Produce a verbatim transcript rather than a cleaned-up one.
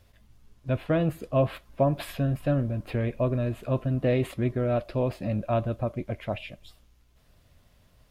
The Friends of Thompson Cemetery organizes open days, regular tours, and other public attractions.